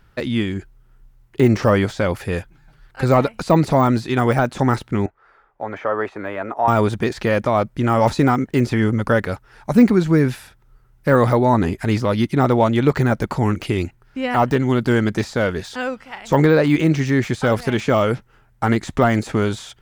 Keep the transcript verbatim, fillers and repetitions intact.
let you intro yourself here. Because okay. I sometimes, you know, we had Tom Aspinall on the show recently, and I was a bit scared. I, you know, I've seen that interview with McGregor. I think it was with Errol Helwani, and he's like, you, you know, the one, you're looking at the current king. Yeah. I didn't want to do him a disservice. Okay. So I'm going to let you introduce yourself okay. to the show and explain to us